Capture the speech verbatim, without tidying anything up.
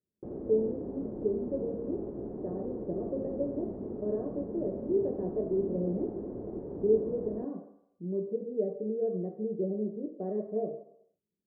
Film को देखिए, सारी चमक उतर गई है और आप इसे असली बताकर देख रहे हैं। देखिए जनाब, मुझे भी असली और नकली गहने की परख है।